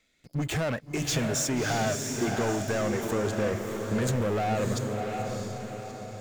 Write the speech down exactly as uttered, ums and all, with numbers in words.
we kind of itching to see how it goes down their first day. I mean, it's gonna be a lot of us.